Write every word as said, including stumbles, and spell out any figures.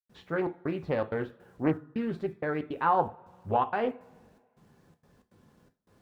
string retailers refused to carry the album. Why?